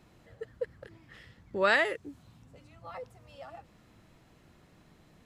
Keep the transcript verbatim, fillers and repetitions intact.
What? Said you lied to me. I have